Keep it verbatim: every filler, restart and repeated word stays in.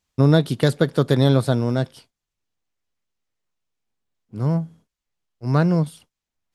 Anunnaki, ¿qué aspecto tenían los Anunnaki? No, humanos.